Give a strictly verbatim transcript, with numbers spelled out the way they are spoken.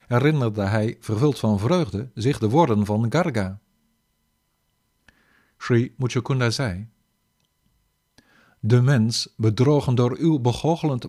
herinnerde hij, vervuld van vreugde, zich de woorden van Garga. Sri Muchukunda zei: De mens, bedrogen door uw begoochelend